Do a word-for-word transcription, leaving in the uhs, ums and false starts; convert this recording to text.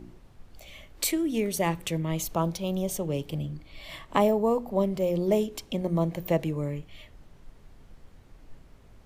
Two years after my spontaneous awakening, I awoke one day late in the month of February